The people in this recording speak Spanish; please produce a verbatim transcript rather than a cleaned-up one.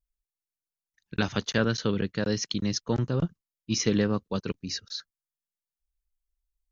La fachada sobre cada esquina es cóncava y se eleva cuatro pisos.